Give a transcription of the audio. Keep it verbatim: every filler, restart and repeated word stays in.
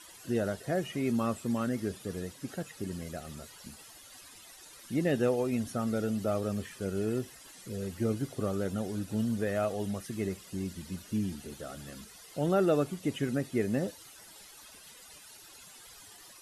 duyarak her şeyi masumane göstererek birkaç kelimeyle anlattım. Yine de o insanların davranışları e, görgü kurallarına uygun veya olması gerektiği gibi değil dedi annem. Onlarla vakit geçirmek yerine